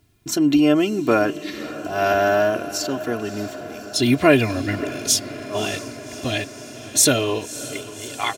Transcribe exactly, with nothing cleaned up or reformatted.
some DMing, but uh, it's still fairly new for me. So you probably don't remember this, but but so